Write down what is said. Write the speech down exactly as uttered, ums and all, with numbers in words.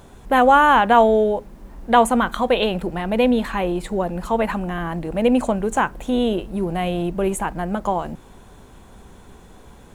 แปลว่าเราเราสมัครเข้าไปเองถูกไหมไม่ได้มีใครชวนเข้าไปทำงานหรือไม่ได้มีคนรู้จักที่อยู่ในบริษัทนั้นมาก่อน